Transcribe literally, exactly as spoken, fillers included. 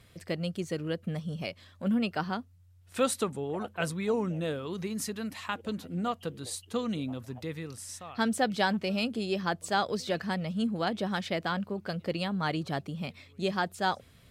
करने की जरूरत नहीं है। उन्होंने कहा, First of all, as we all know, the incident happened not at the stoning of the devil's side. हम सब जानते हैं कि ये हादसा उस जगह नहीं हुआ जहां शैतान को कंकरियां मारी जाती हैं। ये हादसा